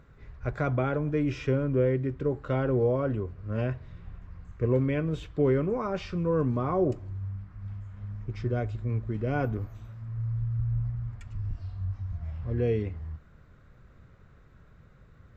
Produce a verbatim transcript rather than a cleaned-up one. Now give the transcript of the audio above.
acabaram deixando aí de trocar o óleo, né? Pelo menos, pô, eu não acho normal. Vou tirar aqui com cuidado. Olha aí.